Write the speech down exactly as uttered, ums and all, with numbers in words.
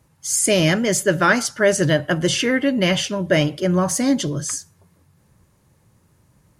Sam is the Vice President of the Sheridan National Bank in Los Angeles.